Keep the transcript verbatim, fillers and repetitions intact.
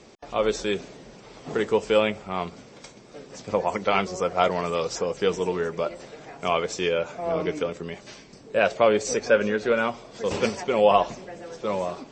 Obviously, pretty cool feeling. Um, it's been a long time since I've had one of those, so it feels a little weird, but you know, obviously a, you know, a good feeling for me. Yeah, it's probably six, seven years ago now, so it's been, it's been a while. It's been a while.